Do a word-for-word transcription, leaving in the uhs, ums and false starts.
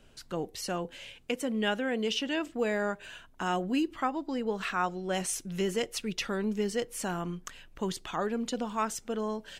scope. So it's another initiative where uh, we probably will have less visits, return visits, um, postpartum to the hospital.